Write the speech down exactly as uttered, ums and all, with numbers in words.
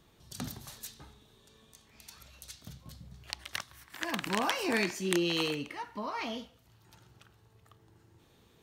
Good boy, Hershey. Good boy.